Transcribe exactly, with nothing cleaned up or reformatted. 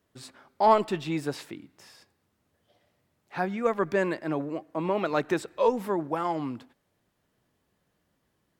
onto Jesus' feet. Have you ever been in a, a moment like this, overwhelmed